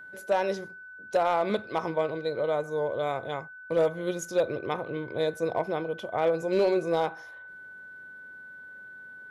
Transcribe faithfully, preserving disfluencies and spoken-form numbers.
jetzt da nicht da mitmachen wollen unbedingt oder so, oder ja. Oder wie würdest du das mitmachen, jetzt so ein Aufnahmeritual und so, nur um in so einer